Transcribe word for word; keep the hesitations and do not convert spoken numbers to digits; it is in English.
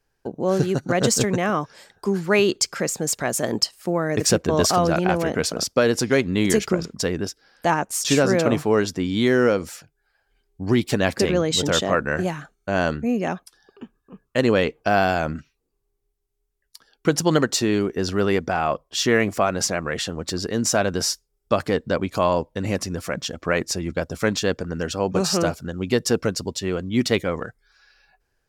Well, you register now. Great Christmas present for the Except people. Except that this comes oh, out you know after what? Christmas. But it's a great New Year's gr- present. Say this. That's twenty twenty-four true. Is the year of reconnecting with our partner. Yeah. Um, there you go. Anyway, um, principle number two is really about sharing fondness and admiration, which is inside of this bucket that we call enhancing the friendship, right? So you've got the friendship and then there's a whole bunch mm-hmm. of stuff. And then we get to principle two and you take over.